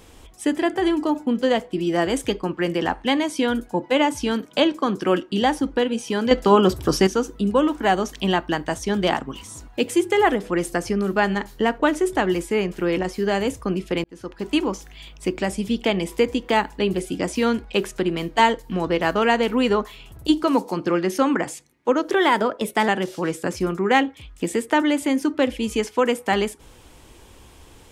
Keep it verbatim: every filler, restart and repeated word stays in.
Se trata de un conjunto de actividades que comprende la planeación, operación, el control y la supervisión de todos los procesos involucrados en la plantación de árboles. Existe la reforestación urbana, la cual se establece dentro de las ciudades con diferentes objetivos. Se clasifica en estética, de investigación, experimental, moderadora de ruido y como control de sombras. Por otro lado está la reforestación rural, que se establece en superficies forestales